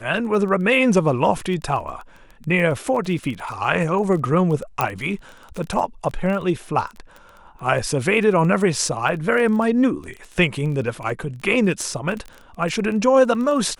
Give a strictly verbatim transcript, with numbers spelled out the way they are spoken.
and were the remains of a lofty tower, near forty feet high, overgrown with ivy, the top apparently flat. I surveyed it on every side very minutely, thinking that if I could gain its summit, I should enjoy the most